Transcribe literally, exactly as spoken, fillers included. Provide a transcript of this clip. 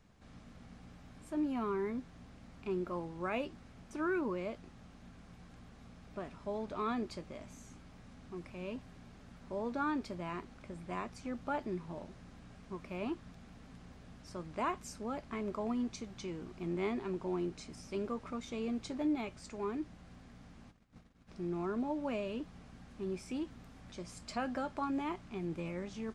some yarn and go right through it, but hold on to this, okay? Hold on to that, because that's your buttonhole, okay? So that's what I'm going to do, and then I'm going to single crochet into the next one the normal way, and you see, just tug up on that and there's your